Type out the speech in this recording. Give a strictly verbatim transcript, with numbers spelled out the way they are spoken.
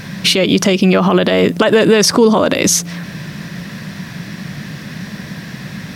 appreciate you taking your holiday, like the, the school holidays.